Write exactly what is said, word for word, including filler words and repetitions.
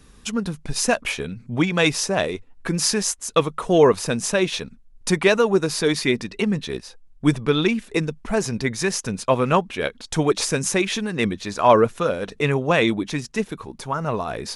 Judgment of perception, we may say, consists of a core of sensation, together with associated images, with belief in the present existence of an object to which sensation and images are referred in a way which is difficult to analyze.